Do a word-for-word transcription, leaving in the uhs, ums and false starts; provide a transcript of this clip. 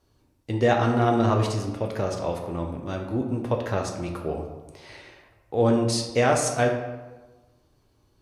In der Annahme habe ich diesen Podcast aufgenommen mit meinem guten Podcast-Mikro. Und erst als